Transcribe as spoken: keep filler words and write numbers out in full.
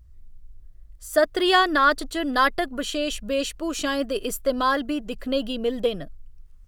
सत्त्रिया नाच च नाटक बशेश वेशभूषाएं दे इस्तेमाल बी दिक्खने गी मिलदे न।